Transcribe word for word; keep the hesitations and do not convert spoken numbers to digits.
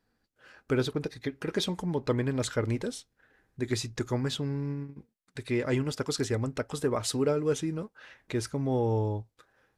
Pero se cuenta que cre- creo que son como también en las carnitas, de que si te comes un, de que hay unos tacos que se llaman tacos de basura, algo así, ¿no? Que es como,